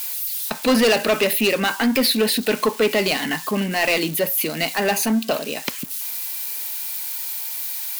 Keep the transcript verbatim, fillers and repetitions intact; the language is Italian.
Appose la propria firma anche sulla Supercoppa italiana con una realizzazione alla Sampdoria.